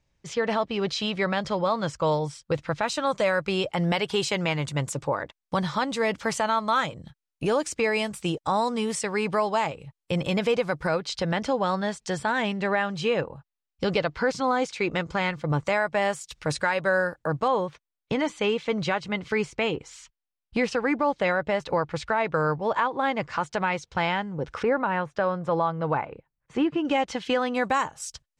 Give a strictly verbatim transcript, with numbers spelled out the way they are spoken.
is here to help you achieve your mental wellness goals with professional therapy and medication management support. one hundred percent online. You'll experience the all-new Cerebral Way, an innovative approach to mental wellness designed around you. You'll get a personalized treatment plan from a therapist, prescriber, or both in a safe and judgment-free space. Your Cerebral therapist or prescriber will outline a customized plan with clear milestones along the way, so you can get to feeling your best.